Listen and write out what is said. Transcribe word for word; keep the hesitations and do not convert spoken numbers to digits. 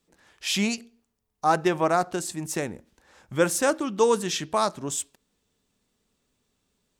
și adevărată sfințenie. Versetul douăzeci și patru